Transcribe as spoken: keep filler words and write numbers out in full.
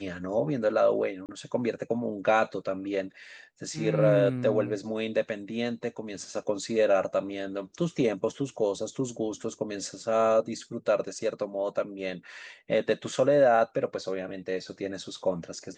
¿no? Viendo el lado bueno, uno se convierte como un gato también, es decir, eh, te Mm, vuelves muy independiente, comienzas a considerar también ¿no? tus tiempos, tus cosas, tus gustos, comienzas a disfrutar de cierto modo también eh, de tu soledad, pero pues obviamente eso tiene sus contras, que es